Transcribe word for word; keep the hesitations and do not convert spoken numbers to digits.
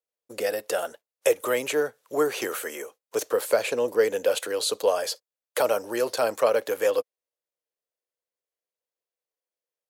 Get it done. At Grainger, we're here for you with professional-grade industrial supplies. Count on real-time product availability.